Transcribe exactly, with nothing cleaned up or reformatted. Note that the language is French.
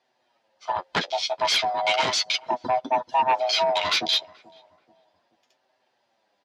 Sa participation au Burlesque reprend peu à peu la vision de la chanson.